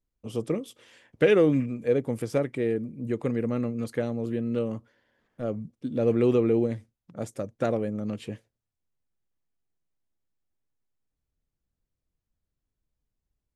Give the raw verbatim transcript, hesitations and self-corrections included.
nosotros, pero mm, he de confesar que yo con mi hermano nos quedábamos viendo ah, la W W E hasta tarde en la noche.